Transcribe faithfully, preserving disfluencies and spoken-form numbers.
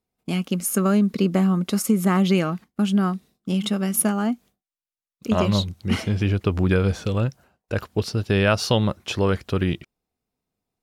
nejakým svojim príbehom, čo si zažil. Možno niečo veselé? Ideš? Áno, myslím si, že to bude veselé. Tak v podstate ja som človek, ktorý